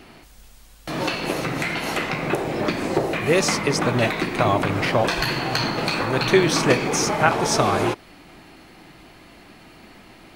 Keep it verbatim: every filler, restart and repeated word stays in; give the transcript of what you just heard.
This is the neck carving shop, and the two slits at the side